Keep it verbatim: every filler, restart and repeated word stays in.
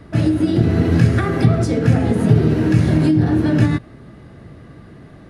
Crazy, I've got you crazy. You love my